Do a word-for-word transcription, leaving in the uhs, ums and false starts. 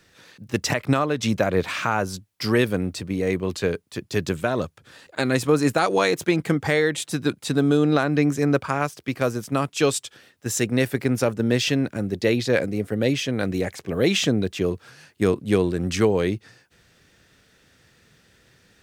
the technology that it has driven to be able to, to to develop. And I suppose, is that why it's been compared to the to the moon landings in the past? Because it's not just the significance of the mission and the data and the information and the exploration that you'll you'll you'll enjoy.